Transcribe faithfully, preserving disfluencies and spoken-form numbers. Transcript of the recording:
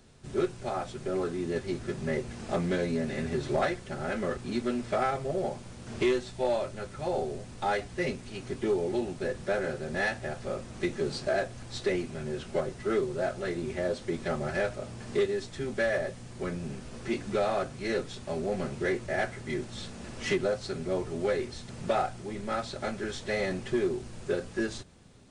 Good possibility that he could make a million in his lifetime, or even far more. As for Nicole, I think he could do a little bit better than that heifer, because that statement is quite true. That lady has become a heifer. It is too bad when God gives a woman great attributes, she lets them go to waste. But we must understand, too, that this